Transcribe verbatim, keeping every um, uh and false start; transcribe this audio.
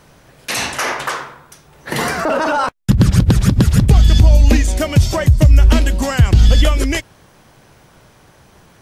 Fuck the police coming straight from the underground. A young nigga.